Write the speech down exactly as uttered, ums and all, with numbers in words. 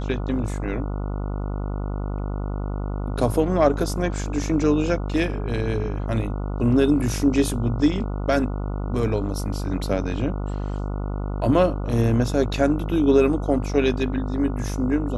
kontrol ettiğimi düşünüyorum. Kafamın arkasında hep şu düşünce olacak ki e, hani bunların düşüncesi bu değil. Ben böyle olmasını istedim sadece. Ama e, mesela kendi duygularımı kontrol edebildiğimi düşündüğüm zaman